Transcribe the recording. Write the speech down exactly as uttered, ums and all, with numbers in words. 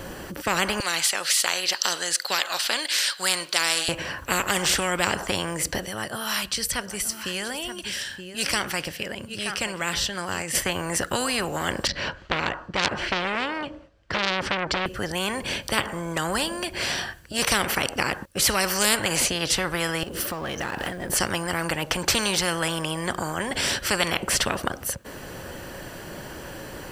finding myself say to others quite often when they are unsure about things, but they're like, oh, I just have this, oh, feeling. Have this feeling. You can't fake a feeling. You, you can rationalise things all you want, but that feeling coming from deep within, that knowing, you can't fake that. So I've learned this year to really follow that, and it's something that I'm going to continue to lean in on for the next twelve months.